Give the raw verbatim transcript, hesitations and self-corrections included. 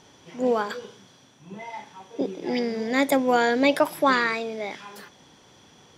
วัวอืมน่าจะวัวไม่ก็ควายนี่แหละ